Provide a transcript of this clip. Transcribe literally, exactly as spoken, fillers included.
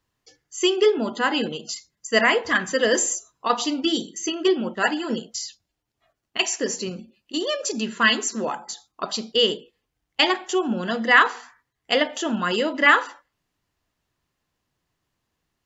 Single motor unit. So the right answer is option D, single motor unit. Next question. E M G defines what? Option A, electromonograph, electromyograph,